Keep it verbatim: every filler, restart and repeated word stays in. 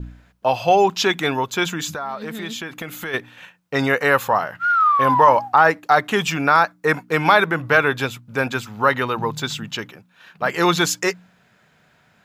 a whole chicken rotisserie style, mm-hmm. if your shit can fit in your air fryer. And bro, I, I kid you not, it it might have been better just than just regular rotisserie chicken. Like it was just it.